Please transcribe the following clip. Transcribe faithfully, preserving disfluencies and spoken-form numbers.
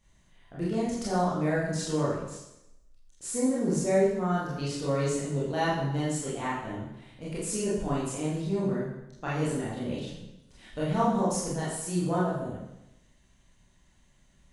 I began to tell American stories. Cinnamon was very fond of these stories and would laugh immensely at them, and could see the points and the humor by his imagination. But Helmholtz could not see one of them.